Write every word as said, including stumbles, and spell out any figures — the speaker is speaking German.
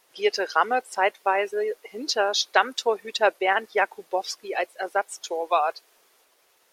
Agierte Ramme zeitweise hinter Stammtorhüter Bernd Jakubowski als Ersatztorwart.